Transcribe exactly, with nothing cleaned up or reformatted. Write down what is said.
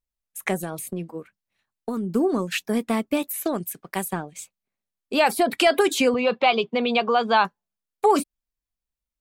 — сказал Снегур. Он думал, что это опять солнце показалось. «Я все-таки отучил ее пялить на меня глаза. Пусть